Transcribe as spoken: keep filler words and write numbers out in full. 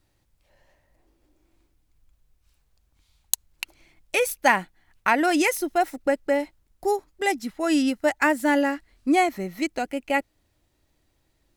Ista alo Yesu ƒe fukpekpe, ku kple dziƒoyiyi ƒe azã la nye vevitɔ kekeake.